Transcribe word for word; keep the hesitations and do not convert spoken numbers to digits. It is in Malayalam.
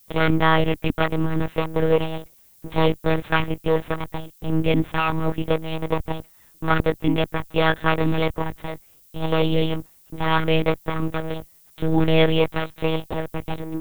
രണ്ടായിരത്തി പതിമൂന്ന് ഫെബ്രുവരിയിൽ ജയ്പൂർ സാഹിത്യോത്സവത്തിൽ ഇന്ത്യൻ സാമൂഹിക നേതൃത്വത്തിൽ മതത്തിന്റെ പ്രത്യാഘാതങ്ങളെക്കുറിച്ച് എ ഐയും ജാവേദ് തമ്മിൽ ചൂടേറിയ ചർച്ചയിൽ ഏർപ്പെട്ടിരുന്നു.